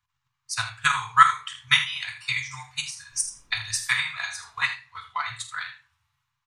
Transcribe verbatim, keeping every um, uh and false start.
Sempill wrote many occasional pieces, and his fame as a wit was widespread.